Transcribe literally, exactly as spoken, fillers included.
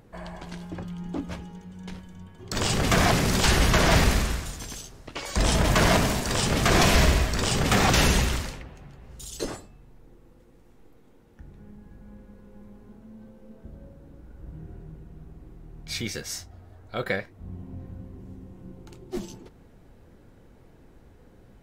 Jesus. Okay.